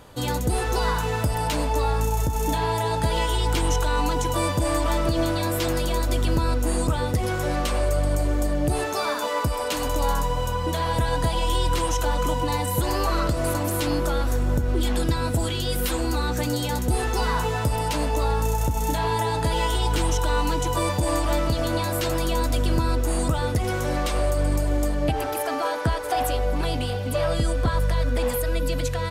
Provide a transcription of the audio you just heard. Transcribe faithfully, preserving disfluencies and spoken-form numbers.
Я кукла, кукла, дорогая игрушка, мальчик укура, не меня, словно я таки макура. Кукла, кукла, дорогая игрушка, крупная сумма в сумках, еду на фуре и суммах, а не я кукла, кукла, дорогая игрушка, мальчик укура, не меня, словно я таки макура. Это киска как Фэти, maybe, делаю пав как Дэдди, со мной девочка.